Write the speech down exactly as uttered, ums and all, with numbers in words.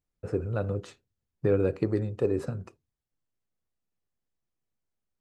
hacer en la noche. De verdad que es bien interesante.